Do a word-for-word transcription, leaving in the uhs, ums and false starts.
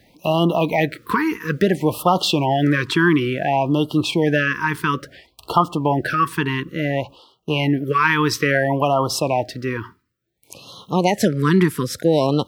And I, I, quite a bit of reflection along that journey, uh, making sure that I felt comfortable and confident uh, in why I was there and what I was set out to do. Oh, that's a wonderful school. And